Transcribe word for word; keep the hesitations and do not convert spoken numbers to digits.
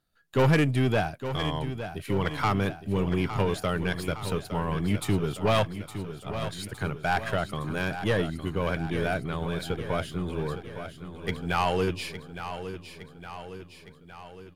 Go ahead and do that. Go ahead and do that. Um, if you want to comment when we post our next episode tomorrow on YouTube as well, YouTube as well, just to kind of backtrack on that. Yeah, you could go ahead and do that, and I'll answer the questions or acknowledge, acknowledge, acknowledge, acknowledge, acknowledge.